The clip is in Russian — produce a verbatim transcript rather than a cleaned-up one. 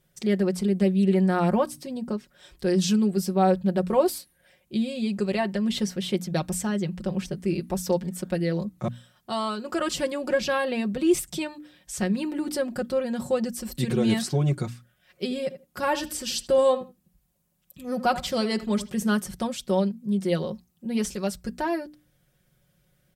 Следователи давили на родственников, то есть жену вызывают на допрос, и ей говорят, да мы сейчас вообще тебя посадим, потому что ты пособница по делу. А... А, ну, короче, они угрожали близким, самим людям, которые находятся в тюрьме. Играли в слоников. И кажется, что, ну, как человек может признаться в том, что он не делал? Ну, если вас пытают,